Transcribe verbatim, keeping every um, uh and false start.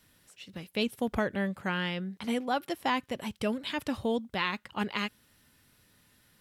She's my faithful partner in crime. And I love the fact that I don't have to hold back on act.